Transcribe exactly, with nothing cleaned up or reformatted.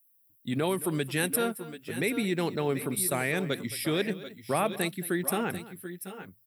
You know him from Magenta, but maybe you don't know him from Cyan, but you should. Rob, thank you for your time. Thank you for your time.